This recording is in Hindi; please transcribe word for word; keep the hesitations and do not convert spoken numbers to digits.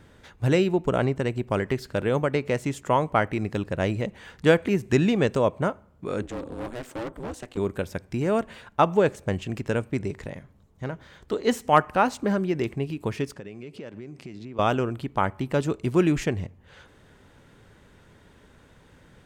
भले ही वो पुरानी तरह की पॉलिटिक्स कर रहे हो, बट एक ऐसी स्ट्रॉन्ग पार्टी निकल कर आई है जो एटलीस्ट दिल्ली में तो अपना जो है फोर्ट वो सिक्योर कर सकती है, और अब वो एक्सपेंशन की तरफ भी देख रहे हैं, है ना। तो इस पॉडकास्ट में हम ये देखने की कोशिश करेंगे कि अरविंद केजरीवाल और उनकी पार्टी का जो इवोल्यूशन है